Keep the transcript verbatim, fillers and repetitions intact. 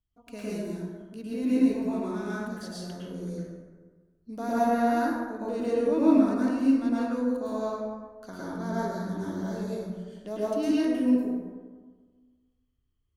Kenya gibino i boma man Kacatuweyo. Mbara obedo boma madit maluko Kampala nanga yo dok tye tungu